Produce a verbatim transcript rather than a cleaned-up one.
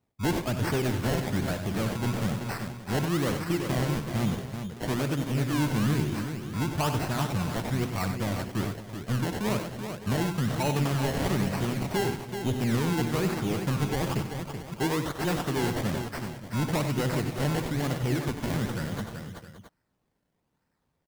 This episode is brought to you by Development Incorporated. Whether you love true crime or comedy, celebrity interviews and news, you call the South and welcome to the podcast group. And guess what? Now you can call them on your auto insurance too. You can learn the price here from Progressive. Or it's just a little thing. You call Progressive how much you want to pay for car insurance.